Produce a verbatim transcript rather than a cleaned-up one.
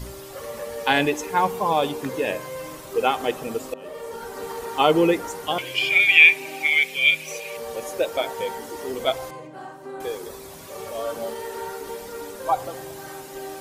And it's how far you can get without making a mistake. I will ex I'll show you how it works. Let's step back here because it's all about